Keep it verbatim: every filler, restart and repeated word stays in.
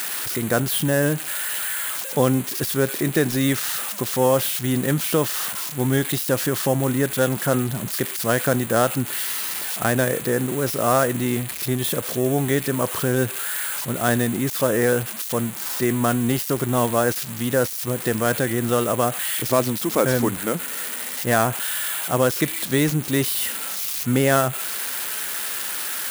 Es ging ganz schnell und es wird intensiv geforscht, wie ein Impfstoff womöglich dafür formuliert werden kann. Und es gibt zwei Kandidaten, einer, der in den U S A in die klinische Erprobung geht im April und einer in Israel, von dem man nicht so genau weiß, wie das mit dem weitergehen soll. Aber das war so ein Zufallsfund, ähm, ne? Ja, aber es gibt wesentlich mehr